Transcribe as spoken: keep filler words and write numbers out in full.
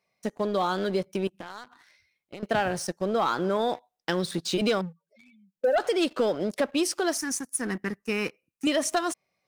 Secondo anno di attività, entrare al secondo anno è un suicidio. Però ti dico, mhmm, capisco la sensazione perché ti restava